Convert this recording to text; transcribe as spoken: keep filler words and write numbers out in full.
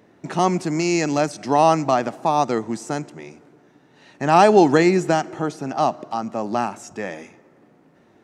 Come to me unless drawn by the Father who sent me, and I will raise that person up on the last day.